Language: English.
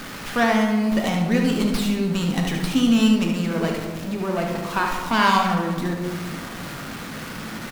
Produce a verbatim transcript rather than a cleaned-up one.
friends and really into being entertaining. Maybe you're like you were like a class clown, or you're